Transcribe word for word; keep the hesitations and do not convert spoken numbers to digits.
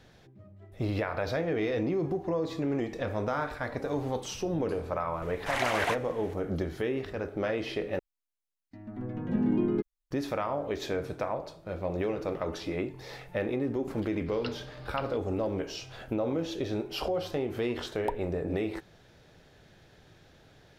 Ja, daar zijn we weer. Een nieuwe boekpromotie in een minuut. En vandaag ga ik het over wat sombere verhalen hebben. Ik ga het namelijk hebben over de veger, het meisje en... Dit verhaal is uh, vertaald uh, van Jonathan Auxier. En in dit boek van Billy Bones gaat het over Nan Mus. Nan Mus is een schoorsteenveegster in de negentiende...